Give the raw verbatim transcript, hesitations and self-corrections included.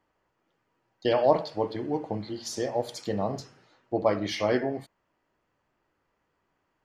Der Ort wurde urkundlich sehr oft genannt, wobei die Schreibung